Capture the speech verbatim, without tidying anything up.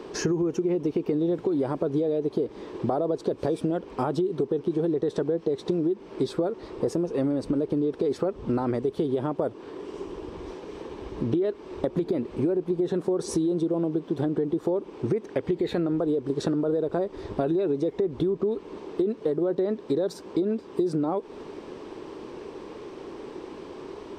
शुरू हो चुके हैं। देखिए कैंडिडेट को यहाँ पर दिया गया, देखिए बारह बज के अट्ठाईस मिनट आज ही दोपहर की जो है latest update texting with Ishwar S M S M M S, मतलब कैंडिडेट का ईश्वर नाम है। देखिए यहाँ पर dear applicant your application for C N zero one two thousand twenty four with application number, ये एप्लीकेशन नंबर दे रखा है, earlier rejected due to in advertent errors in is now